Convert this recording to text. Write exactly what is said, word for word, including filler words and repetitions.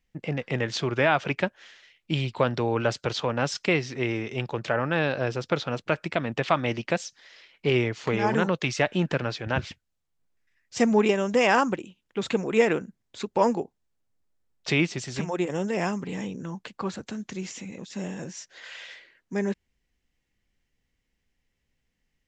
en, en el sur de África. Y cuando las personas que es- eh, encontraron a, a esas personas prácticamente famélicas, eh, fue una Claro, noticia internacional. se murieron de hambre, los que murieron, supongo. Sí, sí, sí, Se sí. murieron de hambre. Ay, no, qué cosa tan triste. O sea, es- bueno,